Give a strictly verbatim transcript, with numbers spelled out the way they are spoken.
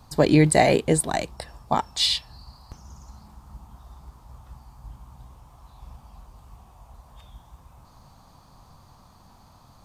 what your day is like. Watch.